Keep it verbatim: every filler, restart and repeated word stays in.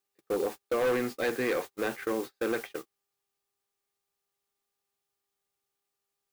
typical of Darwin's idea of natural selection.